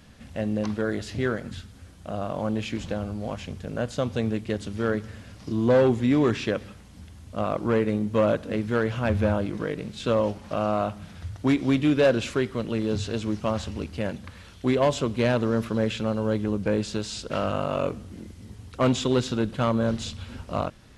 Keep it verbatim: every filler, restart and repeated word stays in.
and then various hearings uh, on issues down in Washington. That's something that gets a very low viewership uh, rating, but a very high value rating. So uh, we, we do that as frequently as, as we possibly can. We also gather information on a regular basis, uh, unsolicited comments. Uh,